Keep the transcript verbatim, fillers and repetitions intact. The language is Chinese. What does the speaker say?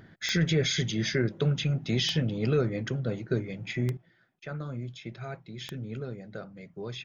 世界市集是东京迪士尼乐园中的一个园区，相当于其他迪士尼乐园的美国小